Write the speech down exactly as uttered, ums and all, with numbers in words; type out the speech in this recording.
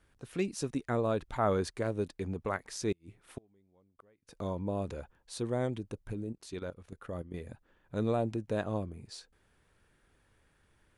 The fleets of the Allied powers gathered in the Black Sea, forming one great armada, surrounded the peninsula of the Crimea and landed their armies.